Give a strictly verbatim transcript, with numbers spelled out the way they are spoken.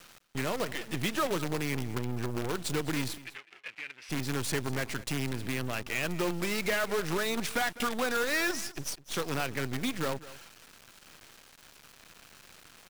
You know, like, Vidro wasn't winning any range awards. Nobody's, at the end of the season, of Sabermetric team is being like, and the league average range factor winner is? It's certainly not going to be Vidro.